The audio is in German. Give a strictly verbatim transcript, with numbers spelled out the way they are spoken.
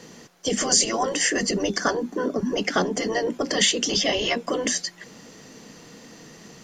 Die Fusion führte Migranten und Migrantinnen unterschiedlicher Herkunft